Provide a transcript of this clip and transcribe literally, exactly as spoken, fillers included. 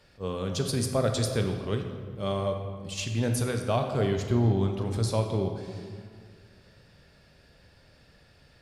Încep să dispară aceste lucruri și, bineînțeles, dacă, eu știu, într-un fel sau altul,